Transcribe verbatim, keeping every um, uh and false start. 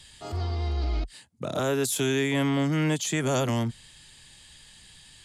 بعد تو دیگه مونده چی برام؟